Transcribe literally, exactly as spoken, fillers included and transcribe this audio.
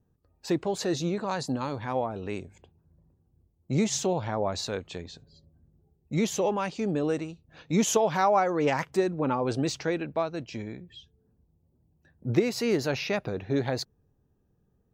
See, Paul says, you guys know how I lived. You saw how I served Jesus. You saw my humility. You saw how I reacted when I was mistreated by the Jews. This is a shepherd who has